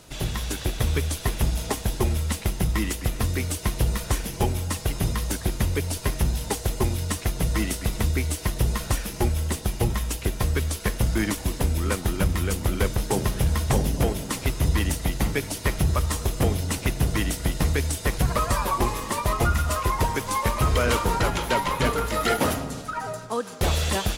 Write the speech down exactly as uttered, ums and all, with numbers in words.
Oh doctor,